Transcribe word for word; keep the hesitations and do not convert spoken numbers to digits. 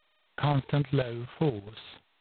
constant low force.